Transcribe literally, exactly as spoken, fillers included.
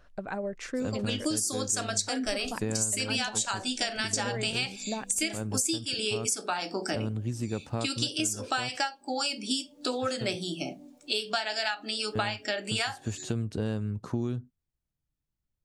of our true तो बिल्कुल सोच समझकर करें। जिससे भी आप शादी करना चाहते हैं सिर्फ उसी के लिए इस उपाय को करें, क्योंकि इस उपाय का कोई भी तोड़ नहीं है। एक बार अगर आपने ये उपाय कर दिया